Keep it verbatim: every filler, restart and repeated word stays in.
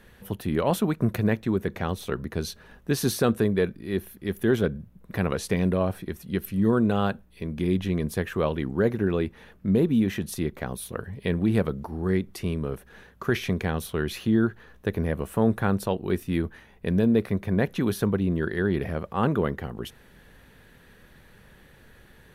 To you. Also, we can connect you with a counselor, because this is something that if if there's a kind of a standoff, if if you're not engaging in sexuality regularly, maybe you should see a counselor. And we have a great team of Christian counselors here that can have a phone consult with you, and then they can connect you with somebody in your area to have ongoing conversations.